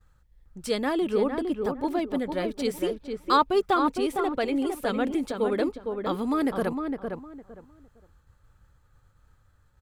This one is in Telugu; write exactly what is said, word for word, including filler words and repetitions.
జనాలు రోడ్డుకి తప్పు వైపున డ్రైవ్ చేసి, ఆపై తాము చేసిన పనిని సమర్థించుకోవడం అవమానకరం.